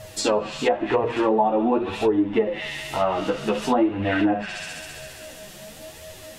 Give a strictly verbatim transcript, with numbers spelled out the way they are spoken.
So you have to go through a lot of wood before you get uh, the, the flame in there, and that's